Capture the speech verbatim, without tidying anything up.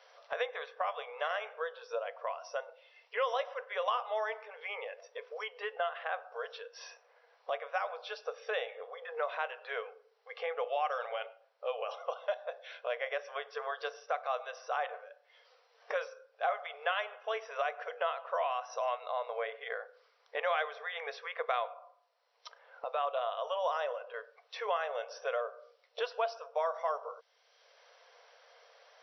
I think there's probably nine bridges that I crossed. And, you know, life would be a lot more inconvenient if we did not have bridges. Like if that was just a thing that we didn't know how to do. We came to water and went, oh well, like I guess we're just stuck on this side of it. Because that would be nine places I could not cross on, on the way here. You know, I was reading this week about about uh, a little island, or two islands that are just west of Bar Harbor.